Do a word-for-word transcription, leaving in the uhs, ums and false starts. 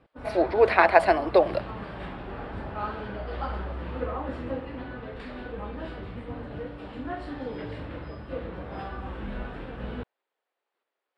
辅助它，它才能动的。